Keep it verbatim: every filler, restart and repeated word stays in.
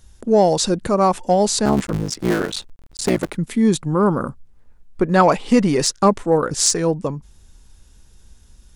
Walls had cut off all sound from his ears, save a confused murmur, but now a hideous uproar assailed them.